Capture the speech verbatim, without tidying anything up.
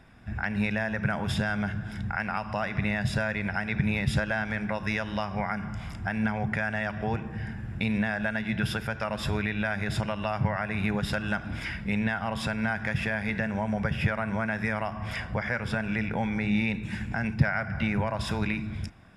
عن هلال بن أسامة عن عطاء بن يسار عن ابن سلام رضي الله عنه أنه كان يقول: إنا لنجد صفة رسول الله صلى الله عليه وسلم: إنا أرسلناك شاهدا ومبشرا ونذيرا وحرزا للأميين، أنت عبدي ورسولي.